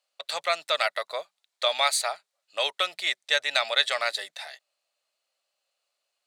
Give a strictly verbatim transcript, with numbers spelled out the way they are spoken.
ପଥପ୍ରାନ୍ତ ନାଟକ, ତମାସା, ନୌଟଙ୍କି ଇତ୍ୟାଦି ନାମରେ ଜଣାଯାଇଥାଏ।